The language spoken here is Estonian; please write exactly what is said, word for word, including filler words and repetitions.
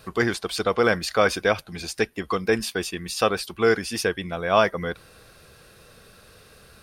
põhjustab seda põlemisgaaside jahtumisest tekkiv kondensvesi, mis sarestub lõõri sisepinnale ja aegamööda